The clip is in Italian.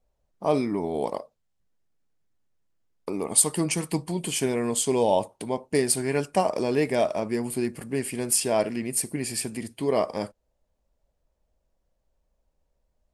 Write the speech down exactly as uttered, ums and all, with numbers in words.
Allora, allora, so che a un certo punto ce n'erano solo otto, ma penso che in realtà la Lega abbia avuto dei problemi finanziari all'inizio, quindi si sia addirittura eh,